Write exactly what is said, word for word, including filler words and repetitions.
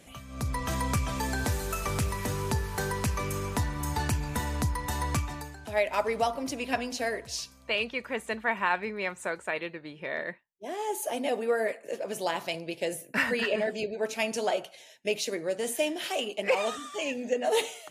All right, Aubrey, welcome to Becoming Church. Thank you, Kristen, for having me. I'm so excited to be here. Yes, I know. We were, I was laughing because pre-interview, we were trying to like make sure we were the same height and all of the things. And other,